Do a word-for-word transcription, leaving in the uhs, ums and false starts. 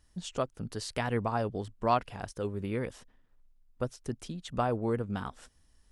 instruct them to scatter Bibles broadcast over the earth, but to teach by word of mouth,